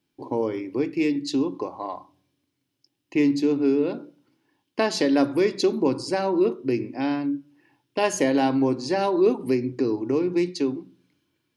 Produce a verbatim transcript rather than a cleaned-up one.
hồi với Thiên Chúa của họ. Thiên Chúa hứa, ta sẽ lập với chúng một giao ước bình an, ta sẽ làm một giao ước vĩnh cửu đối với chúng.